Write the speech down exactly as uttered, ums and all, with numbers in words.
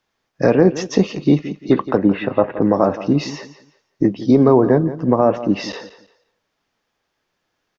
Err-d taklit i leqdic ɣef temɣart-is d yimawlan n temɣart-is.